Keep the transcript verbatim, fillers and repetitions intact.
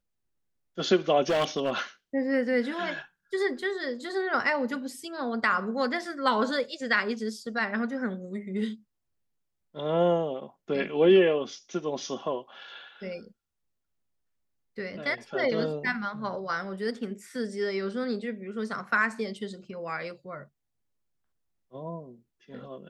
就睡不着觉是吧？对对对，就会就是就是就是那种，哎，我就不信了，我打不过，但是老是一直打一直失败，然后就很无语。嗯，对，对我也有这种时候。对对，但哎，这个游戏反正还蛮好嗯玩，我觉得挺刺激的。有时候你就比如说想发泄，确实可以玩一会儿。哦，挺对好的。